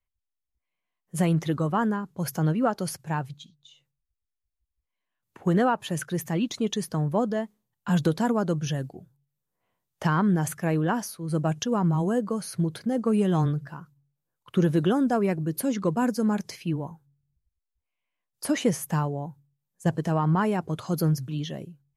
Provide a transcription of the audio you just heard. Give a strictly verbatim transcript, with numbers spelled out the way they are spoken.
Zaintrygowana postanowiła to sprawdzić. Płynęła przez krystalicznie czystą wodę, aż dotarła do brzegu. Tam, na skraju lasu, zobaczyła małego, smutnego jelonka, który wyglądał, jakby coś go bardzo martwiło. Co się stało? Zapytała Maja, podchodząc bliżej.